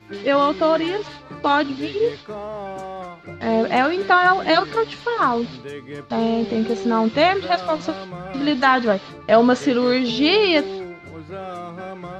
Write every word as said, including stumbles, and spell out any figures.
Eu autorizo, pode vir. É, é, então é, é o que eu te falo. Tem, tem que assinar um termo de responsabilidade. Vai. É uma cirurgia.